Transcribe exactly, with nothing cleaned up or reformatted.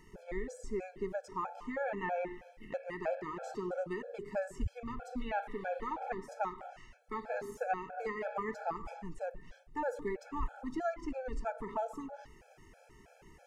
to give a talk here, and I admit I dodged a little bit because he came up to me after my Broncos talk, Broncos uh, A I M R talk, and said, "That was a great talk. Would you like to give a talk for Halsey?"